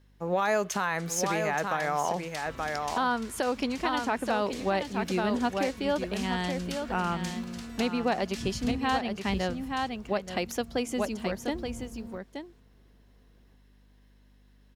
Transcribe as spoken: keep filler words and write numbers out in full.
Wild times to be had by all. To be had by all. Um, so can you kind of um, talk so about what you do in healthcare field and um, maybe what education you had and kind of what types of places you've worked in? Places you've worked in?